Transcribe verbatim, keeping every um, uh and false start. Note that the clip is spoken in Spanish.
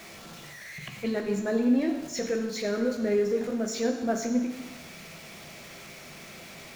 En la misma línea se pronunciaron los medios de información más significativos